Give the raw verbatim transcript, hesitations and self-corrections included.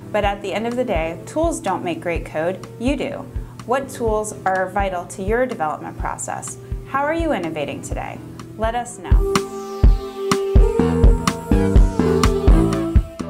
But at the end of the day, tools don't make great code, you do. What tools are vital to your development process? How are you innovating today? Let us know.